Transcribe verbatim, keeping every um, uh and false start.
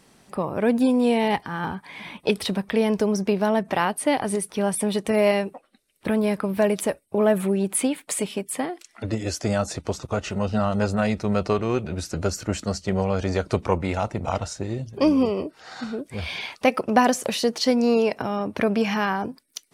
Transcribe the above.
jako rodině a i třeba klientům z bývalé práce a zjistila jsem, že to je pro ně jako velice ulevující v psychice. Jestli nějací posluchači možná neznají tu metodu, kdybyste bez stručnosti mohla říct, jak to probíhá, ty barsy? Mm-hmm. Mm-hmm. Tak bars ošetření uh, probíhá